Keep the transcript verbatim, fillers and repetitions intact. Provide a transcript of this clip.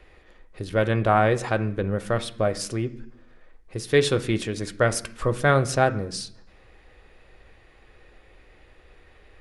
His reddened eyes hadn't been refreshed by sleep. His facial features expressed profound sadness.